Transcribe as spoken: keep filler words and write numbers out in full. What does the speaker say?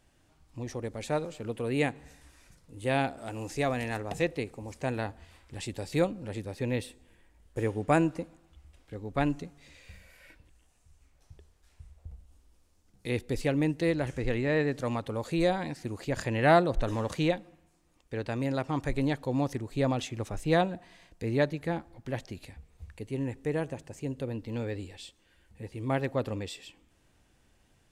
muy sobrepasados. El otro día ya anunciaban en Albacete cómo está la, la situación. La situación es preocupante, preocupante. Especialmente las especialidades de traumatología, en cirugía general, oftalmología, pero también las más pequeñas como cirugía maxilofacial, pediátrica o plástica, que tienen esperas de hasta ciento veintinueve días, es decir, más de cuatro meses.